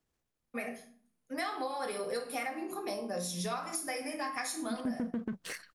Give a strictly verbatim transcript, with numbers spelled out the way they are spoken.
Meu amor, eu, eu quero a minha encomenda. Joga isso daí dentro da caixa e manda.